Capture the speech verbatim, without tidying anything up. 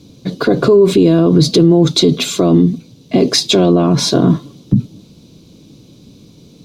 Cracovia was demoted from Ekstraklasa.